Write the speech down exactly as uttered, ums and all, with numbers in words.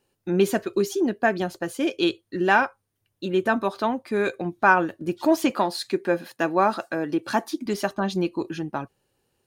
Mais ça peut aussi ne pas bien se passer. Et là, il est important qu'on parle des conséquences que peuvent avoir euh, les pratiques de certains gynécos. Je ne parle